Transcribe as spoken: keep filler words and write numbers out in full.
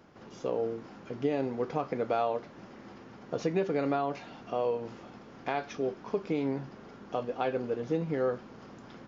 So again, we're talking about a significant amount of actual cooking of the item that is in here,